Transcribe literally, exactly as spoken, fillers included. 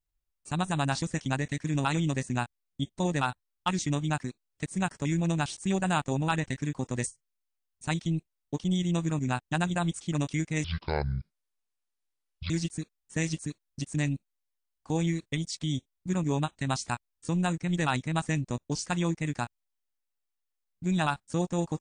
様々な書籍が出てくるのは良いのですが、一方では、ある種の美学、哲学というものが必要だなと思われてくることです。最近、お気に入りのブログが柳田光弘の休憩時間。休日、誠実、実年。こういう エイチピー ブログを待ってました。そんな受け身ではいけませんとお叱りを受けるか。分野は相当こ